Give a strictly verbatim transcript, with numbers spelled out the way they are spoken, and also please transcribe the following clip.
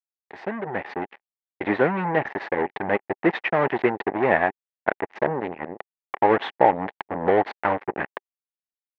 To send a message, it is only necessary to make the discharges into the air at the sending end correspond to the Morse alphabet.